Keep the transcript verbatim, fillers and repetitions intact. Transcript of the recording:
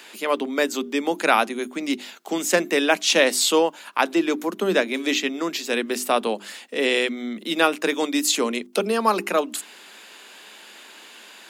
chiamato un mezzo democratico e quindi consente l'accesso a delle opportunità che invece non ci sarebbe stato ehm, in altre condizioni. Torniamo al crowdfunding.